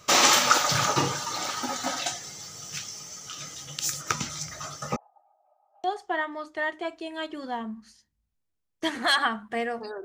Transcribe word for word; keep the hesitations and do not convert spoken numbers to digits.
Para mostrarte a quién ayudamos. Pero